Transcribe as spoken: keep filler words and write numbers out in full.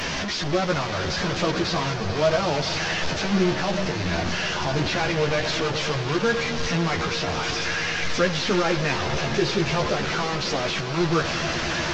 This webinar is going to focus on what else defending health data. I'll be chatting with experts from Rubrik and Microsoft. Register right now at this week health dot com slash rubric